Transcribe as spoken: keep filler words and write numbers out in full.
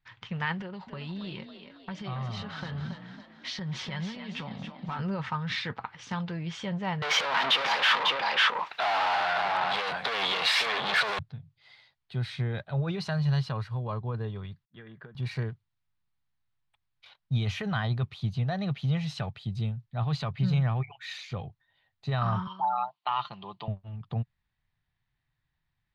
挺难得的回忆，而且也是很省钱的一种玩乐方式吧，相对于现在那些玩具来说来说，呃，也对，也是你说的对，就是我又想起来小时候玩过的有一有一个就是。也是拿一个皮筋，但那个皮筋是小皮筋，然后小皮筋，然后用手这样搭搭很多东东。